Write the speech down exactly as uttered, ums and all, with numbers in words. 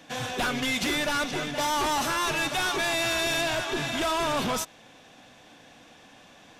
دم میگیرم با هر دمت یا حسین.